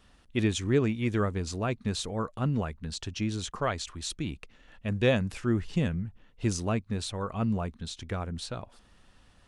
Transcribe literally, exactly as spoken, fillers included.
It is really either of his likeness or unlikeness to Jesus Christ we speak, and then, through him, his likeness or unlikeness to God himself.